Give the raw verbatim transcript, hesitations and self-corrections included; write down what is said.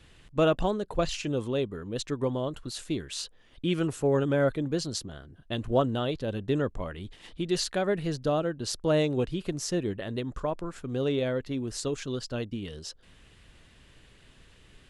But upon the question of labor, Mister Grammont was fierce, even for an American businessman, and one night at a dinner party he discovered his daughter displaying what he considered an improper familiarity with socialist ideas.